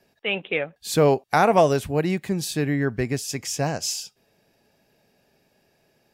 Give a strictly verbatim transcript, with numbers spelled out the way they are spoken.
Thank you. So out of all this, what do you consider your biggest success?